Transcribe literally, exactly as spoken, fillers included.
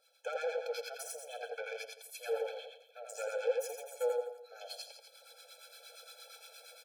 Daher unterstützen wir den Bericht vierhundert an seiner letzten Form nicht.